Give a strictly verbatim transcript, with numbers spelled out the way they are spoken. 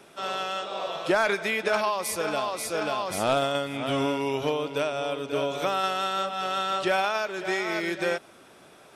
گردید حاصلم اندوه و درد و غم گردید